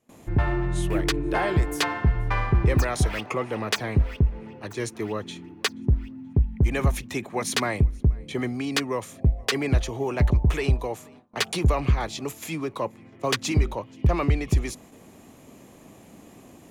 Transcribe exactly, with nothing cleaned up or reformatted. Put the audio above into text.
Swag. Dial it. Them rats them clock them at time. I just they watch. You never fit take what's mine. She me meanie rough. Aiming at your hole like I'm playing golf. I give them hard, she no feel wake up. Foul Jimmy call. Time a minute T V.